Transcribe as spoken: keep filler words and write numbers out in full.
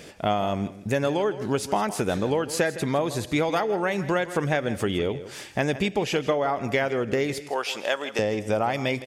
Um, then the Lord responds to them. The Lord said to Moses, "Behold, I will rain bread from heaven for you, and the people shall go out and gather a day's portion every day, that I may